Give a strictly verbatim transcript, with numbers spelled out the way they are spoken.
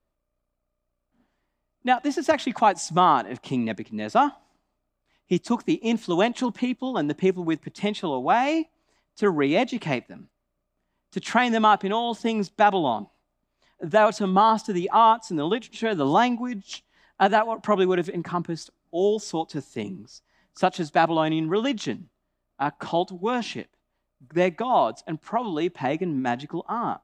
Now, this is actually quite smart of King Nebuchadnezzar. He took the influential people and the people with potential away to re-educate them, to train them up in all things Babylon. They were to master the arts and the literature, the language. Uh, that probably would have encompassed all sorts of things, such as Babylonian religion, uh, cult worship, their gods, and probably pagan magical art.